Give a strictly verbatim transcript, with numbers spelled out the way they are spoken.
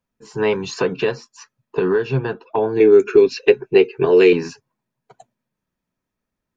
As its name suggests, the regiment only recruits ethnic Malays.